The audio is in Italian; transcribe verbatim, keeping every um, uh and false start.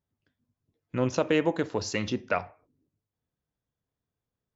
Non sapevo che fosse in città.